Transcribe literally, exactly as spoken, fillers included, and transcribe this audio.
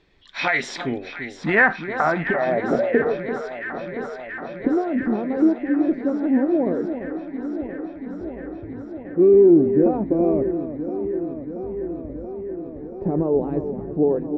High school. Yeah, I guess. Come on, Tom, I have to do some homework. Ooh, good fuck. Tom, Elias, Florida.